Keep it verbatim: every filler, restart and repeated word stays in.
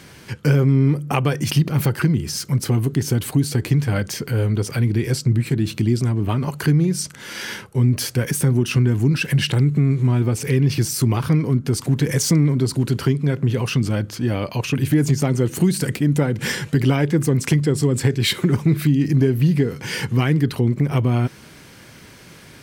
Ähm, aber ich liebe einfach Krimis und zwar wirklich seit frühester Kindheit. Ähm, dass einige der ersten Bücher, die ich gelesen habe, waren auch Krimis und da ist dann wohl schon der Wunsch entstanden, mal was Ähnliches zu machen und das gute Essen und das gute Trinken hat mich auch schon seit, ja auch schon, ich will jetzt nicht sagen seit frühester Kindheit begleitet, sonst klingt das so, als hätte ich schon irgendwie in der Wiege Wein getrunken, aber